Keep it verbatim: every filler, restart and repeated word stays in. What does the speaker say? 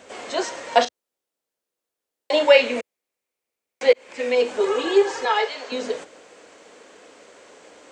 just a any way you use it to make the leaves. Now I didn't use it